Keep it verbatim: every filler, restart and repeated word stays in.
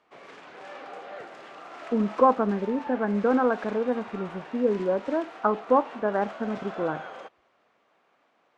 Un cop a Madrid abandona la carrera de Filosofia i Lletres al poc d'haver-se matriculat.